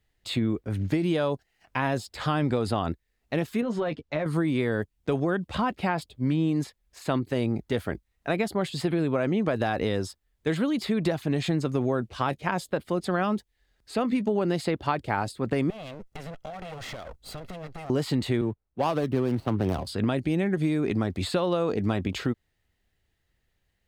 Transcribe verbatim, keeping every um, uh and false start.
to video as time goes on. And it feels like every year the word podcast means something different. And I guess more specifically what I mean by that is there's really two definitions of the word podcast that floats around. Some people, when they say podcast, what they mean is an audio show, something that they listen to while they're doing something else. It might be an interview, it might be solo, it might be true